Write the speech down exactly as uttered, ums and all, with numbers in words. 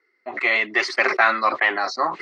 Aunque despertando apenas, ¿no?